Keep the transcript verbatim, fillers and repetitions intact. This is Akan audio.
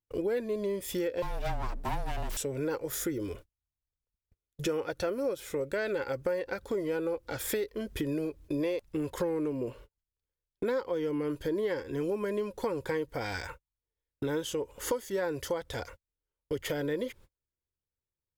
when in fear and so na ofrimo. John Atamios fro Ghana aban akonyano afe mpinu ne nkrono mu. Na oyo mampani a ne womanim kwankan paa. Nanso fofia ntwata otwa nani